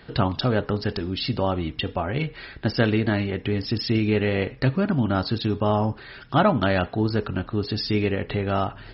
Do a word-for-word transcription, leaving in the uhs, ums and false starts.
one thousand six hundred thirty-two ဦးရှိသွားပြီဖြစ်ပါတယ်။twenty-fourနာရီအတွင်းစစ်ဆေးခဲ့တဲ့ဓာတ်ခွဲနမူနာစုစုပေါင်းfive thousand five hundred ninety-sevenခုစစ်ဆေးခဲ့တဲ့အထက်က